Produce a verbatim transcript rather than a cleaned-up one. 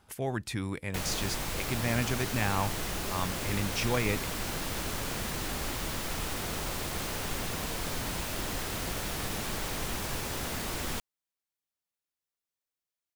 forward to, and it's just take advantage of it now um, and enjoy it.